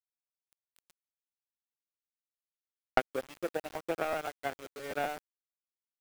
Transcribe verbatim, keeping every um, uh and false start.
Actualmente tenemos cerrada la carretera